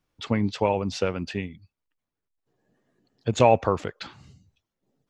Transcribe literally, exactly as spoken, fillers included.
between twelve and seventeen. It's all perfect.